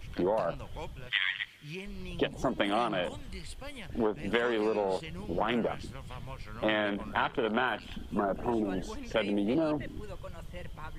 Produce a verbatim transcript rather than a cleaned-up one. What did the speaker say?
You are. Get something on it with very little wind-up. And after the match, my opponent said to me, you know,